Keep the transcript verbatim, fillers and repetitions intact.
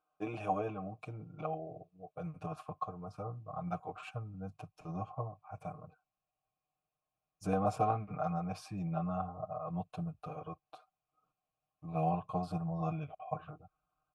ايه الهواية اللي ممكن لو انت بتفكر مثلا عندك اوبشن ان انت تضيفها هتعملها؟ زي مثلا انا نفسي ان انا انط من الطيارات، اللي هو القفز المظلي الحر ده.